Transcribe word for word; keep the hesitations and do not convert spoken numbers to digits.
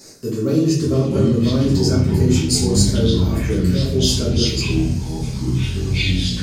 The deranged developer revised his application source code after a careful study of the